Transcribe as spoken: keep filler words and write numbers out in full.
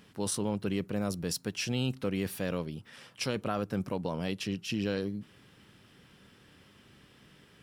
spôsobom, ktorý je pre nás bezpečný, ktorý je férový. Čo je práve ten problém, hej? Či, čiže